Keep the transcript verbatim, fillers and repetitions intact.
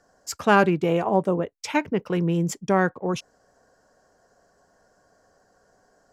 It's cloudy day, although it technically means dark or